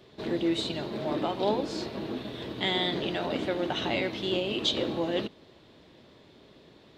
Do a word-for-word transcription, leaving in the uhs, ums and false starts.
produce, you know, more bubbles. And, you know, if it were the higher pH, it would.